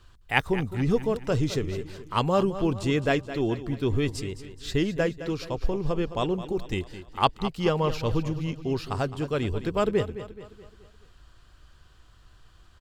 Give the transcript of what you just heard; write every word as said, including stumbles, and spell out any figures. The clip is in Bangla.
এখন গৃহকর্তা হিসেবে আমার উপর যে দায়িত্ব অর্পিত হয়েছে, সেই দায়িত্ব সফলভাবে পালন করতে আপনি কি আমার সহযোগী ও সাহায্যকারী হতে পারবেন?